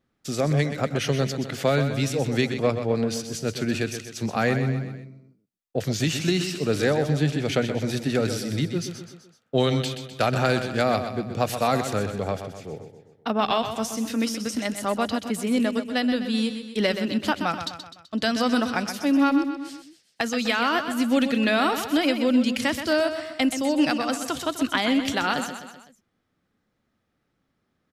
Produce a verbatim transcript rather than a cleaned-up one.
zusammenhängt, hat mir schon ganz gut gefallen. Wie es auf den Weg gebracht worden ist, ist natürlich jetzt zum einen offensichtlich oder sehr offensichtlich, wahrscheinlich offensichtlicher, als es ihm lieb ist. Und dann halt, ja, mit ein paar Fragezeichen behaftet so. Aber auch, was ihn für mich so ein bisschen entzaubert hat, wir sehen in der Rückblende, wie Eleven ihn platt macht. Und dann sollen wir noch Angst vor ihm haben? Also ja, sie wurde genervt, ne? Ihr wurden die Kräfte entzogen, aber es ist doch trotzdem allen klar.